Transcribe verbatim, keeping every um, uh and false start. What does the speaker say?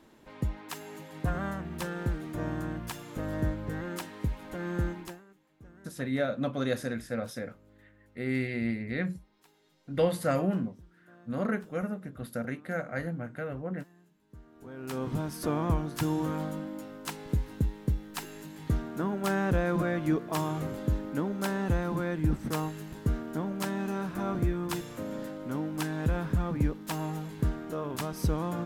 Este sería, no podría ser el cero a cero. Eh, dos a uno. No recuerdo que Costa Rica haya marcado goles. No matter where you are, no matter where you're from, no matter how you eat, no matter how you are, love us all.